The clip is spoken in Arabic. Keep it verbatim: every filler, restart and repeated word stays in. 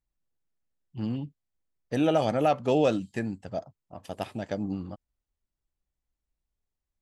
مم. الا لو هنلعب جوه التنت بقى، فتحنا كام.